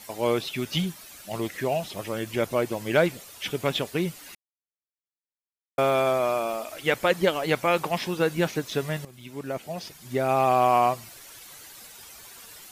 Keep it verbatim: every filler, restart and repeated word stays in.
Alors, euh, Scotty, en l'occurrence, j'en ai déjà parlé dans mes lives, je serais pas surpris. Il euh, n'y a pas dire, y a pas grand chose à dire cette semaine au niveau de la France. Il y a